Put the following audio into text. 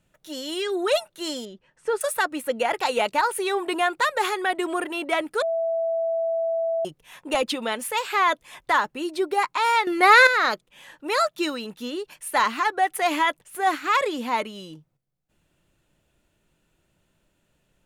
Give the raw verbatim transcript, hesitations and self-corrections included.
Winky, Winky, susu sapi segar kaya kalsium dengan tambahan madu murni dan kunyit. Gak cuman sehat, tapi juga enak. Milky Winky, sahabat sehat sehari-hari.